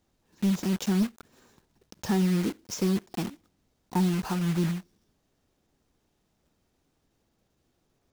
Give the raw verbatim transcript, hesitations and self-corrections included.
윤상청, Tan Sing and Ong Pang Boon.